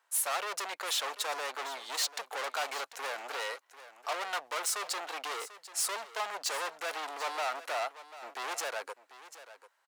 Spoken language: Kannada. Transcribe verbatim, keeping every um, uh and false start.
ಸಾರ್ವಜನಿಕ ಶೌಚಾಲಯಗಳು ಎಷ್ಟು ಕೊಳಕಾಗಿರುತ್ತವೆ ಅಂದ್ರೆ ಅವನ್ನ ಬಳಸೋ ಜನರಿಗೆ ಸ್ವಲ್ಪನೂ ಜವಾಬ್ದಾರಿ ಇಲ್ವಲ್ಲ ಅಂತ ಬೇಜಾರಾಗತ್ತೆ.